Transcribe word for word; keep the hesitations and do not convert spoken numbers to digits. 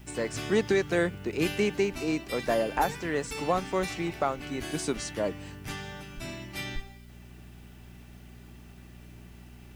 Text free Twitter to eight eight eight eight or dial asterisk one four three pound key to subscribe.